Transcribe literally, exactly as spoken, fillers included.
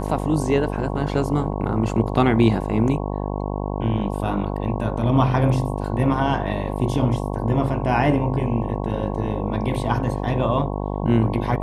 ادفع فلوس زياده في حاجات مالهاش لازمه ما مش مقتنع بيها، فاهمني؟ امم فاهمك. انت طالما حاجه مش هتستخدمها، فيتشر مش هتستخدمها، فانت عادي ممكن ت- ت- ما تجيبش احدث حاجه اه امم وتجيب حاجه